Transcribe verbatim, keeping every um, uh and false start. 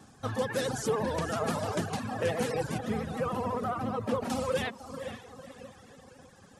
La tua persona è di Gigliona, tua pure